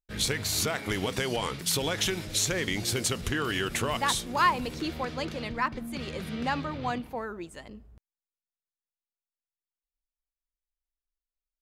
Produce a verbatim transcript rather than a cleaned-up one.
It's exactly what they want. Selection, savings, and superior trucks. That's why McKee Ford Lincoln in Rapid City is number one for a reason.